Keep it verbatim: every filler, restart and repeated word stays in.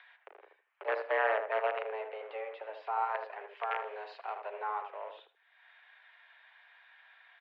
This variability may be due to the size and firmness of the nodules.